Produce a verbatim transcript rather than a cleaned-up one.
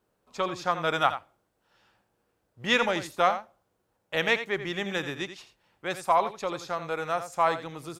çalışanlarına. bir Mayıs'ta emek ve bilimle dedik ve sağlık çalışanlarına saygımızı,